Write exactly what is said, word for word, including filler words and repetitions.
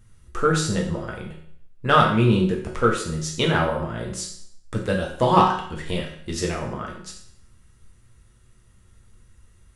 person in mind, not meaning that the person is in our minds, but that a thought of him is in our minds.